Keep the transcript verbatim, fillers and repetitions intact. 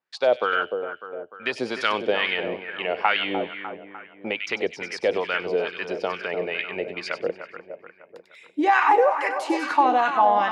step, or this is its own thing, and you know how you make tickets and schedule them is, a, is its own thing, and they and they can be separate. Yeah, I don't get too caught up on